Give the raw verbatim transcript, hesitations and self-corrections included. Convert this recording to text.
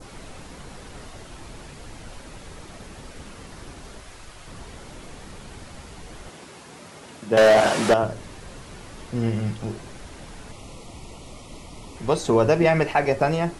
ده ده م- م. بص، هو ده بيعمل حاجة تانية.